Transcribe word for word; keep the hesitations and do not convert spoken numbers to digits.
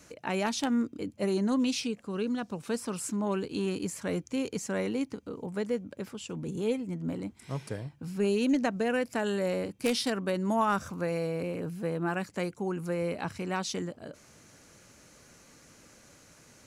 היה שם, ראיינו מישהי, קוראים לה פרופסור שמאל, היא ישראלית, ישראלית, עובדת איפשהו בייל, נדמה לי. אוקיי. והיא מדברת על קשר בין מוח ו, ומערכת העיכול ואכילה של...